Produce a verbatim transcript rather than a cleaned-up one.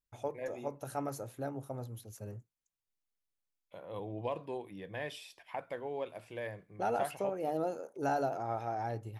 حط افلام ايه؟ حط خمس افلام وخمس مسلسلات. آه، وبرضه يا ماشي، طب حتى جوه الافلام ما لا لا ينفعش اختار احط؟ يعني ما... لا لا ع- عادي.